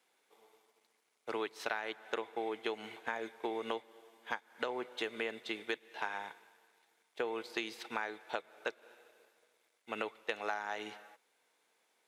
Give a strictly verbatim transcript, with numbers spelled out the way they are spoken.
រួចស្រែកទ្រហូយំហៅគូនោះហាក់ដូចជាមានជីវិតថាចូលស៊ីស្មៅផឹកទឹកមនុស្សទាំងឡាយ